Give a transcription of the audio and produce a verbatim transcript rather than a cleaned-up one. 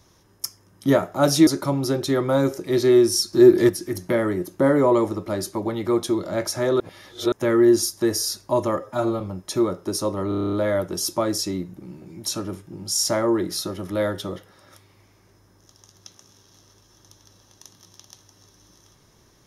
yeah, as you, as it comes into your mouth, it is it, it's it's berry, it's berry all over the place. But when you go to exhale it, there is this other element to it, this other layer, this spicy, sort of soury sort of layer to it.